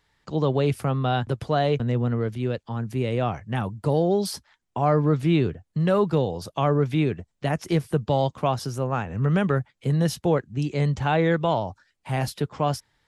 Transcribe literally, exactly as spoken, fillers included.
away from uh, the play and they want to review it on V A R. Now, goals are reviewed. No goals are reviewed. That's if the ball crosses the line. And remember, in this sport, the entire ball has to cross